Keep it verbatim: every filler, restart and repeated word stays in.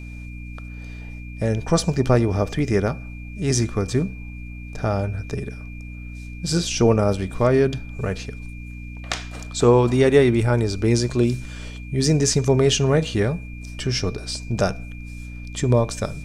And cross multiply, you will have three theta is equal to tan theta. This is shown as required right here. So the idea behind is basically using this information right here to show this. Done. Two marks done.